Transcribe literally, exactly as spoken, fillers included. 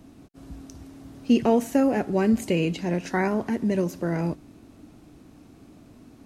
He also at one stage had a trial at Middlesbrough.